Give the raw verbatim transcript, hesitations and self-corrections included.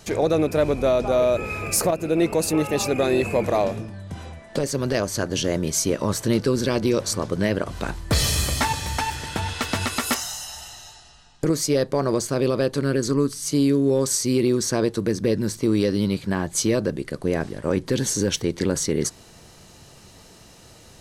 Odavno treba da, da shvate da niko osim njih neće da brani njihova prava. To je samo deo sadržaja emisije. Ostanite uz radio Slobodna Evropa. Rusija je ponovo stavila veto na rezoluciju o Siriji u Savetu bezbednosti Ujedinjenih nacija da bi, kako javlja Reuters, zaštitila sirijsku